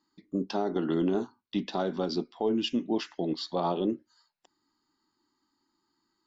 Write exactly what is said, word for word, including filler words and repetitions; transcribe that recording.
Tagelöhner, die teilweise polnischen Ursprungs waren.